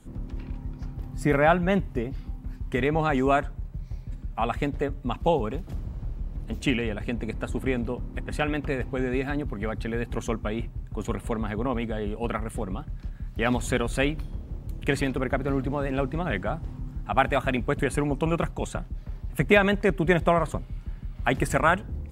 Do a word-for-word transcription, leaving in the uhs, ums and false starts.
Si realmente queremos ayudar a la gente más pobre en Chile y a la gente que está sufriendo, especialmente después de diez años, porque Bachelet destrozó el país con sus reformas económicas y otras reformas, llevamos cero coma seis crecimiento per cápita en, el último, en la última década, aparte de bajar impuestos y hacer un montón de otras cosas. Efectivamente, tú tienes toda la razón. Hay que cerrar